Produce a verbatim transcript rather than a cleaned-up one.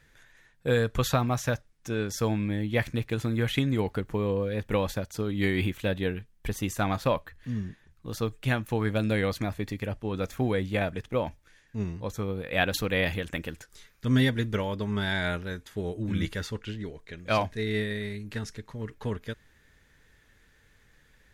Eh, på samma sätt eh, som Jack Nicholson gör sin Joker på ett bra sätt, så gör ju Heath Ledger precis samma sak. Mm. Och så kan, får vi väl nöja oss med att vi tycker att båda två är jävligt bra. Mm. Och så är det så det är helt enkelt. De är jävligt bra, de är två olika mm. sorters Joker. Ja. Så det är ganska kor- korkat.